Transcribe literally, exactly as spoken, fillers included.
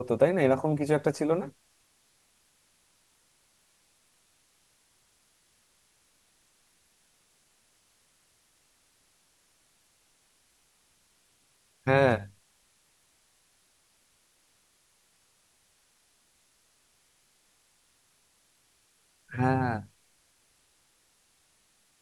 হতো, তাই না? এরকম কিছু একটা ছিল না? হ্যাঁ, হ্যাঁ,